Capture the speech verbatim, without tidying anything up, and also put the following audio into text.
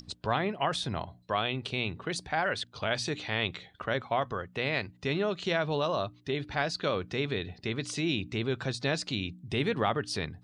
It's Brian Arsenault, Brian King, Chris Paris, Classic Hank, Craig Harper, Dan, Daniel Chiavolella, Dave Pasco, David, David C., David Kuznetsky, David Robertson,